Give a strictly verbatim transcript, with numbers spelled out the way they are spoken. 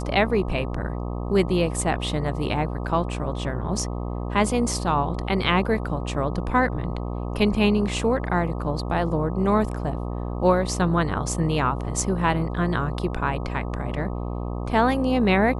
almost every paper, with the exception of the agricultural journals, has installed an agricultural department containing short articles by Lord Northcliffe or someone else in the office who had an unoccupied typewriter, telling the American